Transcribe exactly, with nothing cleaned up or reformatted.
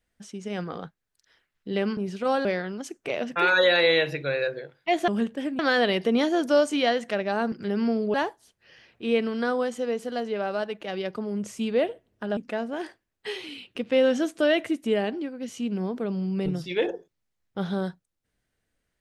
así se llamaba. Lemons Roller, no sé qué, o sea, Ah, ya, ya, ya sé cuál es, ya sé cuál es. esa vuelta de mi madre. Tenía esas dos y ya descargaba Lemongrass y en una U S B se las llevaba de que había como un ciber a la casa. ¿Qué pedo? ¿Esos todavía existirán? Yo creo que sí, ¿no? Pero ¿Un menos. ciber? Ajá.